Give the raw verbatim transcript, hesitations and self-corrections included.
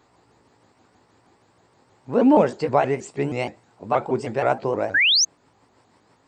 Вы можете варить в спине, в боку температура.